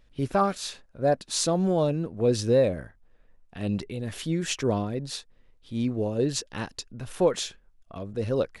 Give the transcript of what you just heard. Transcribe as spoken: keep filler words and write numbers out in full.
He thought that someone was there, and in a few strides he was at the foot of the hillock.